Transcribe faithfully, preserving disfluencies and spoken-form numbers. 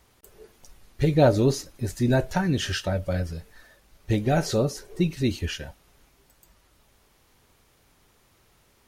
Pegasus ist die lateinische Schreibweise, Pegasos die griechische.